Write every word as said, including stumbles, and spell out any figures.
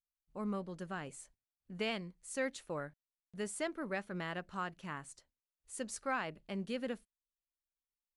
or mobile device. Then, search for the Semper Reformata podcast. Subscribe and give it a